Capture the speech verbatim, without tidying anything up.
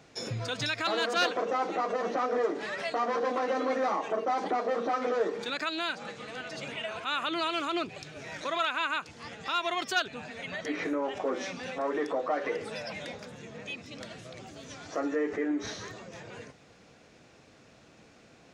चल चिला खाल ना चल प्रताप ठाकूर सांगले ताबडतोब मैदानामध्ये या प्रताप ठाकूर सांगले चिला खाल ना हा हलून हलून हलून बरोबर हा हा हा बरोबर चल विष्णू खोस माऊली कोकाटे संजय फिल्म्स